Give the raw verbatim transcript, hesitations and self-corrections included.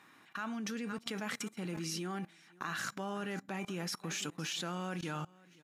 همون جوری بود که وقتی تلویزیون اخبار بدی از کشت و کشتار یا